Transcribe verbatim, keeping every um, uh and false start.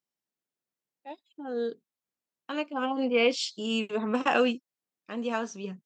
إحنا ال أنا كمان دي عشقي باحبها أوي، عندي هوس بيها.